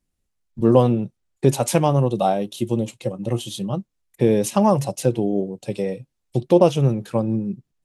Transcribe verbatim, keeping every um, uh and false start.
물론 그 자체만으로도 나의 기분을 좋게 만들어주지만 그 상황 자체도 되게 북돋아주는 그런